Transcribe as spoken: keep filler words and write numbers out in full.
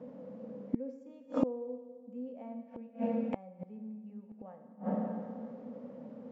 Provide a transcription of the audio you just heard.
Lucy Koh, D. M. Frick, and Lim Yew Kuan.